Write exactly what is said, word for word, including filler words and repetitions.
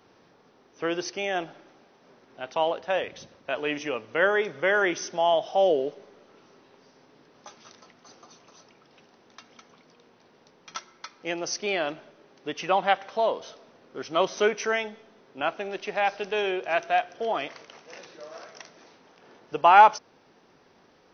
through the skin. That's all it takes. That leaves you a very, very small hole. In the skin that you don't have to close. There's no suturing, nothing that you have to do at that point. The biopsy